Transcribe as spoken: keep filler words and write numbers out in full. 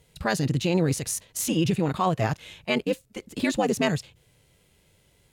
present at the January sixth siege, if you want to call it that. And if th- here's why this matters.